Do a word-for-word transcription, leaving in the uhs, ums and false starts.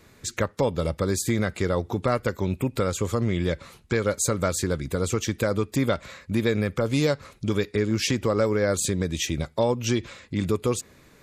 Scappò dalla Palestina, che era occupata, con tutta la sua famiglia per salvarsi la vita. La sua città adottiva divenne Pavia, dove è riuscito a laurearsi in medicina. Oggi il dottor